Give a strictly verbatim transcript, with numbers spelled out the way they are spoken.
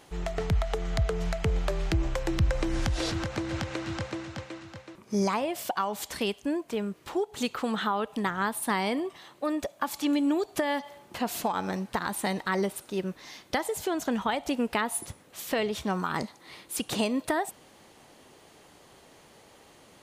Live auftreten, dem Publikum hautnah sein und auf die Minute performen, da sein, alles geben. Das ist für unseren heutigen Gast völlig normal. Sie kennt das.